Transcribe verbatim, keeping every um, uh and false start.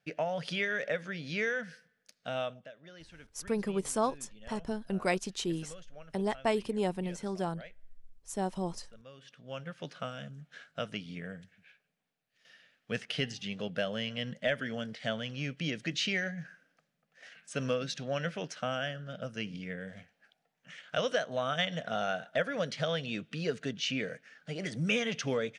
we all hear every year. Um, that really sort of Sprinkle with salt, mood, you know? pepper and grated cheese, and let bake in the oven until done. Right? Serve hot. It's the most wonderful time of the year, with kids jingle belling and everyone telling you, be of good cheer. It's the most wonderful time of the year. I love that line, uh, everyone telling you, be of good cheer. Like, it is mandatory